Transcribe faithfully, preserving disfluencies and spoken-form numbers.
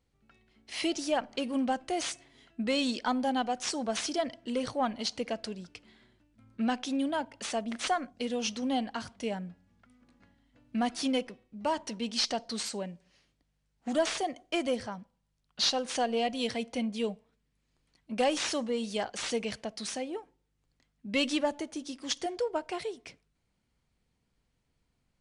Feria egun batez, behi andana batzu baziren lehoan estekaturik. Makinunak zabiltzan erosdunen artean. Makinek bat begistatu zuen. Hura zen edera, saltzaleari erraiten dio. Gaizo behia zegertatu zaio? Begi batetik ikusten du bakarrik.